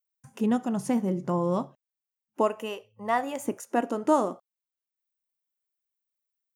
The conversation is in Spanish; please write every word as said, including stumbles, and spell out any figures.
que no conoces del todo, porque nadie es experto en todo.